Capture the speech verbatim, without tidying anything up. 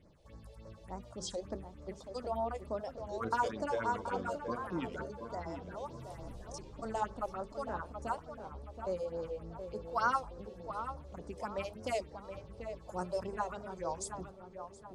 Ecco, sempre il colore con l'altra all'interno, con l'altra balconata, e, e qua, qua praticamente quando arrivavano gli ospiti